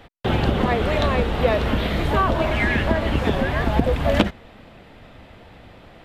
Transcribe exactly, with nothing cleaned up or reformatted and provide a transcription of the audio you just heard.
Alright, wait, I, yeah. We saw it when